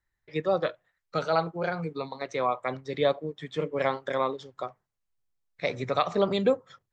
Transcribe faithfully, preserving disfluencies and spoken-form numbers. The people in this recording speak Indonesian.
gitu agak bakalan kurang gitu loh, mengecewakan. Jadi aku jujur kurang terlalu suka. Kayak gitu. Kalau film Indo